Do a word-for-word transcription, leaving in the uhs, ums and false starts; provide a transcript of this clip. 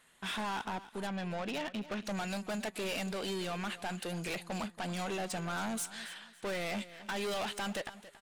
ajá, a pura memoria, y pues tomando en cuenta que en dos idiomas, tanto inglés como español, las llamadas, pues ayuda bastante.